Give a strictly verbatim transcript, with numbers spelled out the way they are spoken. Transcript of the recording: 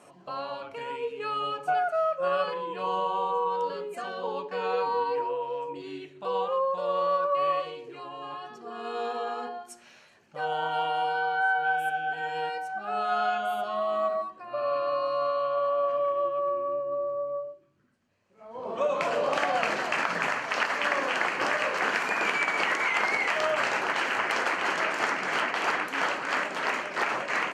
八给哟，七个哟，九个哟，咪八八给哟，七das